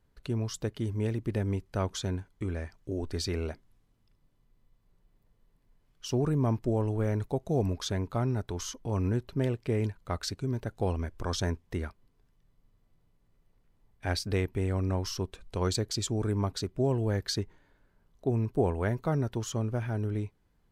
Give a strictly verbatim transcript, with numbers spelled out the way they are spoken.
Tutkimus teki mielipidemittauksen Yle Uutisille. Suurimman puolueen kokoomuksen kannatus on nyt melkein kaksikymmentäkolme prosenttia. S D P on noussut toiseksi suurimmaksi puolueeksi, kun puolueen kannatus on vähän yli